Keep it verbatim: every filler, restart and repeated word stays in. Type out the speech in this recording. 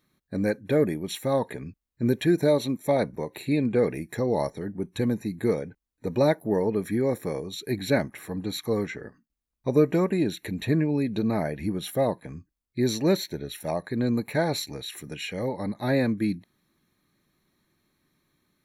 and that Doty was Falcon, in the two thousand five book he and Doty co-authored with Timothy Good, The Black World of U F Os Exempt from Disclosure. Although Doty has continually denied he was Falcon, he is listed as Falcon in the cast list for the show on I M D B.